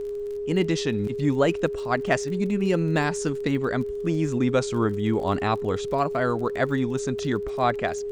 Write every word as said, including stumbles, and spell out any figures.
In addition, if you like the podcast, if you could do me a massive favor and please leave us a review on Apple or Spotify or wherever you listen to your podcast.